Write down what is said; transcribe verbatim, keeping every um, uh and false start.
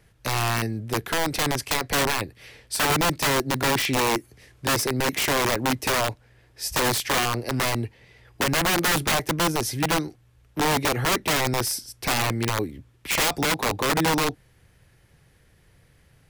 and the current tenants can't pay rent. So we need to negotiate this and make sure that retail stays strong. And then when everyone goes back to business, if you didn't really get hurt during this time, you know, shop local, go to your local